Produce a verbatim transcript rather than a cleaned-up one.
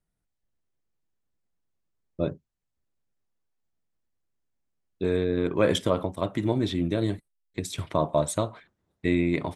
Ouais. Euh, ouais, je te raconte rapidement, mais j'ai une dernière question par rapport à ça. Et en